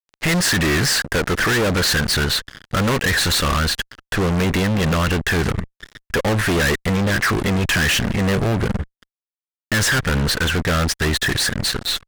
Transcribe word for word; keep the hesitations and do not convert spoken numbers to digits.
Hence it is that the three other senses are not exercised to a medium united to them, to obviate any natural immutation in their organ, as happens as regards these two senses.